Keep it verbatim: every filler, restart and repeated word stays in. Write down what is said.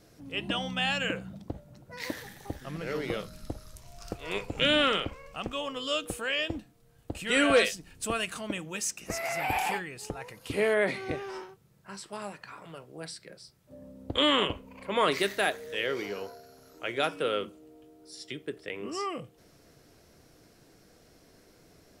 It don't matter. I'm gonna there go we look. go. I'm going to look, friend. Curious. Do it. That's why they call me Whiskus, because I'm curious like a curious. That's why they call me Whiskus. Mm. Come on, get that. There we go. I got the stupid things. Mm.